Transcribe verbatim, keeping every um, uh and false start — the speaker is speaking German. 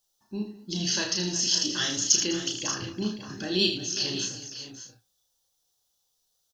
lieferten sich die einstigen Giganten Überlebenskämpfe.